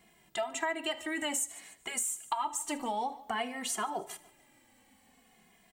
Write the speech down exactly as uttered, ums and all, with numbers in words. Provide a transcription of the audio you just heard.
Don't try to get through this, this obstacle by yourself.